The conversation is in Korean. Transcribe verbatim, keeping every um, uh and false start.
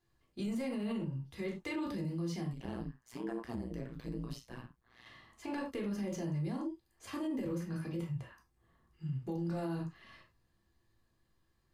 인생은 될 대로 되는 것이 아니라 생각하는 대로 되는 것이다. 생각대로 살지 않으면 사는 대로 생각하게 된다. 음, 뭔가